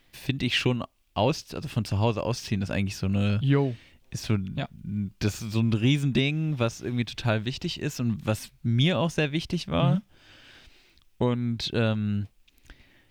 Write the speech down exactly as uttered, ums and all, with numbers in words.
finde ich schon, aus, also von zu Hause ausziehen ist eigentlich so eine, Yo. ist so, ja. das ist so ein Riesending, was irgendwie total wichtig ist und was mir auch sehr wichtig war. Mhm. Und ähm,